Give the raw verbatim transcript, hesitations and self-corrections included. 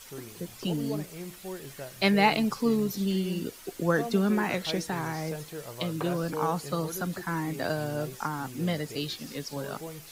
fifteen. What we want to aim for is that and that includes me work doing my exercise and doing also some kind of um, meditation as well.